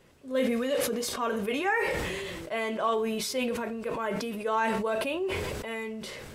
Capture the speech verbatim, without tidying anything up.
leave you with it for this part of the video, and I'll be seeing if I can get my D V I working, and